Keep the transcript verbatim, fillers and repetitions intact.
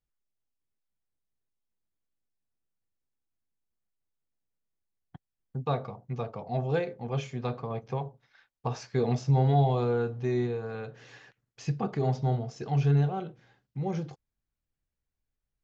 D'accord, d'accord. En vrai, en vrai, je suis d'accord avec toi parce que en ce moment, euh, des, euh, c'est pas que en ce moment, c'est en général. Moi, je trouve